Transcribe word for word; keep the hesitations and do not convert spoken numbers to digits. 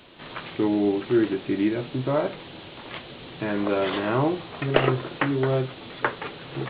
So here is the C D that's inside, and uh, now I'm going to see what, what